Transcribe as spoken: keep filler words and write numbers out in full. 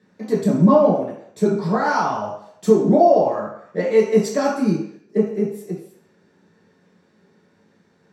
to moan, to growl, to roar. It, it's got the, it, it's, it's,